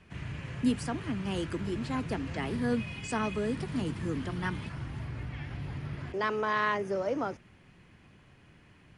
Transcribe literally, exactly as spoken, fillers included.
Nhịp sống hàng ngày cũng diễn ra chậm rãi hơn so với các ngày thường trong năm. Năm uh, rưỡi mà